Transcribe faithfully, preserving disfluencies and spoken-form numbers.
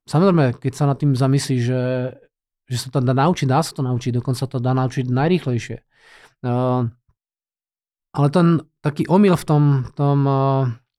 samozrejme, keď sa nad tým zamyslí, že, že sa to dá naučiť, dá sa to naučiť, dokonca to dá naučiť najrýchlejšie. Uh, ale ten taký omyl v tom, tom uh,